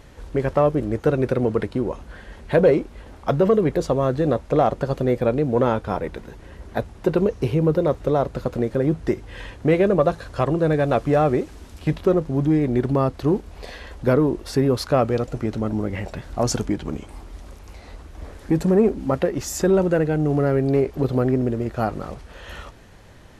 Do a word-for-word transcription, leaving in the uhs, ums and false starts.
මේ කතාව අපි නිතර නිතරම ඔබට කිව්වා. හැබැයි අද වන විට සමාජයේ නත්තල අර්ථකථනය කරන්නේ මොන ආකාරයටද? ඇත්තටම එහෙමද නත්තල අර්ථකථනය කළ යුත්තේ? මේ ගැන මතක් කරුණු දැනගන්න අපි ආවේ කිතුතන පුබුදුවේ නිර්මාතෘ ගරු ශ්‍රී ඔස්කා අබේරත්න පියතුමන් මුණ ගැහෙන්න. අවසර පියතුමනි. පියතුමනි මට ඉස්සෙල්ලාම දැනගන්න උවමනා වෙන්නේ ඔබතුමන්ගෙන් මෙන්න මේ කාරණාව.